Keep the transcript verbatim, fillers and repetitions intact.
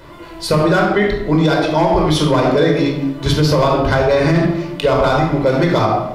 संविधान पीठ उन याचिकाओं पर भी सुनवाई करेगी जिसमें सवाल उठाए गए हैं कि आपराधिक मुकदमे का